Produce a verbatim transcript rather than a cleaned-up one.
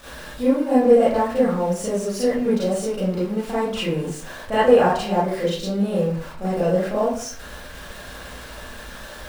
You remember that Doctor Holmes says of certain majestic and dignified trees that they ought to have a Christian name, like other folks?